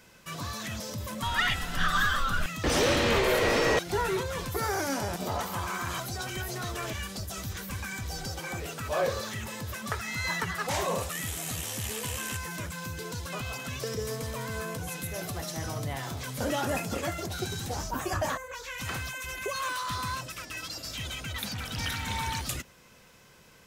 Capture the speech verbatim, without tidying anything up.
Subscribe to my channel now.